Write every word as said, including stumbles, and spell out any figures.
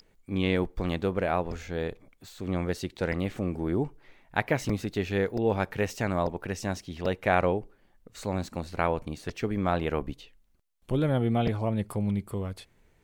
nie je úplne dobré, alebo že sú v ňom veci, ktoré nefungujú. Aká si myslíte, že je úloha kresťanov alebo kresťanských lekárov v slovenskom zdravotníctve? Čo by mali robiť? Podľa mňa by mali hlavne komunikovať.